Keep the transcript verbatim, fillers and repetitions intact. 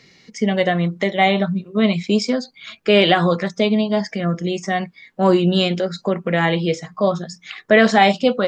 sino que también te trae los mismos beneficios que las otras técnicas que no utilizan movimientos corporales y esas cosas. Pero sabes que pues